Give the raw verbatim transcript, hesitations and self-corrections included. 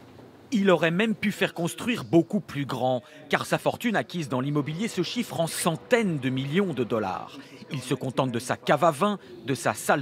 Il aurait même pu faire construire beaucoup plus grand, car sa fortune acquise dans l'immobilier se chiffre en centaines de millions de dollars. Il se contente de sa cave à vin, de sa salle